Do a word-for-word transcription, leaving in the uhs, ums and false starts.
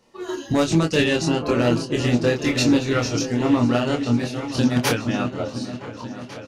Molts materials naturals i sintètics més grossos que una membrana també són semiimpermeables.